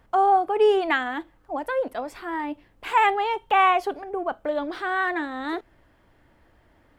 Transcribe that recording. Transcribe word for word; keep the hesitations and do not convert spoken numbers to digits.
เออก็ดีนะแต่ว่าเจ้าหญิงเจ้าชายแพงไหมอะแกชุดมันดูแบบเปลืองผ้านะ